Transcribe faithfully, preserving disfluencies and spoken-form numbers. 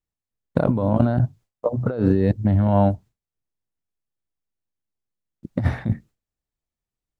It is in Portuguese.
Tá bom, né? Foi um prazer, meu irmão.